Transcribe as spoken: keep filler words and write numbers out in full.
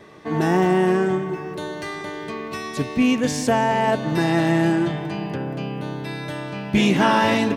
Man, to be the sad man behind the